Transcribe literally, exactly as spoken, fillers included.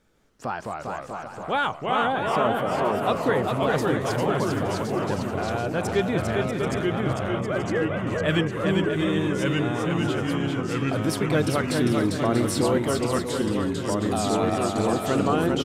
Five. Five. Five. Five. Five. Wow. Wow. All right. So, so upgrade from last week. Uh, that's good news. That's good news. That's good news. That's good news. Evan. Evan is. Evan. Evan. Uh, this week I talked to Bonnie Soy. A friend of mine.